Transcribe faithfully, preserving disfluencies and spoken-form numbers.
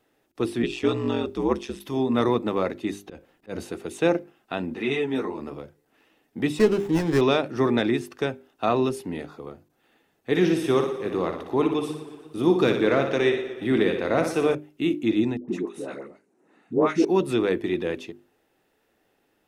посвященную творчеству народного артиста эр эс эф эс эр Андрея Миронова. Беседу с ним вела журналистка Алла Смехова. Режиссер Эдуард Кольбус, звукооператоры Юлия Тарасова и Ирина Чебусарова. Ваши отзывы о передаче